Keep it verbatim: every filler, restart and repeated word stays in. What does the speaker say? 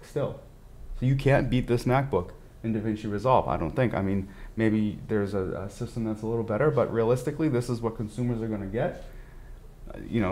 still. So you can't beat this MacBook in DaVinci Resolve, I don't think. I mean, maybe there's a, a system that's a little better, but realistically, this is what consumers are going to get. Uh, you know,